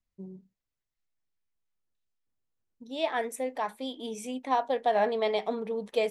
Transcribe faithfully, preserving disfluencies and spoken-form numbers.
हम्म, ये आंसर काफी इजी था, पर पता नहीं मैंने अमरूद कैसे